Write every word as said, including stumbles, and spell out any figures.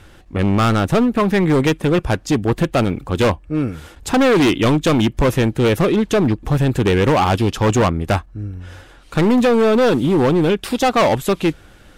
웬만해선 평생교육 혜택을 받지 못했다는 거죠. 음. 참여율이 영 점 이 퍼센트에서 일 점 육 퍼센트 내외로 아주 저조합니다. 음. 강민정 의원은 이 원인을 투자가 없었기